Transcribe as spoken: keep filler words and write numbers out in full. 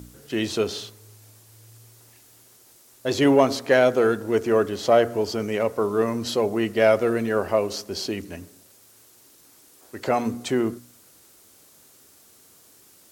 Jesus, as you once gathered with your disciples in the upper room, so we gather in your house this evening. We come to